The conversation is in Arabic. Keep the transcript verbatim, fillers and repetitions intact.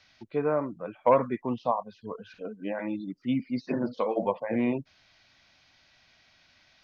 وكده الحوار بيكون صعب، سو- يعني في في سنة صعوبة، فاهمني؟